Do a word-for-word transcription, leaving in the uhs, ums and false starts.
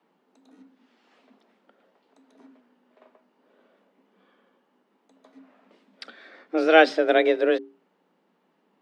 Здравствуйте, дорогие друзья.